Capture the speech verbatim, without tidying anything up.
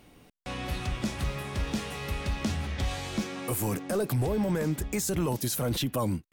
Voor elk mooi moment is er Lotus Frangipan.